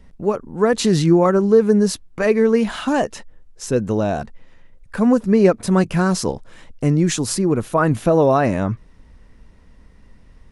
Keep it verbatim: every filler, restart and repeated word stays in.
"What wretches you are to live in this beggarly hut," said the lad. "Come with me up to my castle, and you shall see what a fine fellow I am."